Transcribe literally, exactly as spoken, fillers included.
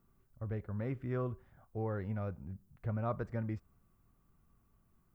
or Baker Mayfield, or, you know, coming up it's going to be